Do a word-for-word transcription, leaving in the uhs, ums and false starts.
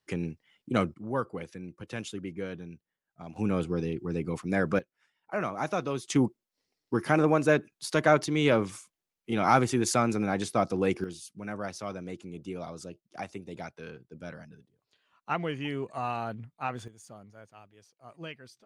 can, you know, work with and potentially be good. And um, who knows where they where they go from there. But I don't know. I thought those two were kind of the ones that stuck out to me of, you know, obviously the Suns. And then I just thought the Lakers, whenever I saw them making a deal, I was like, I think they got the the better end of the deal. I'm with you on obviously the Suns. That's obvious. Uh, Lakers.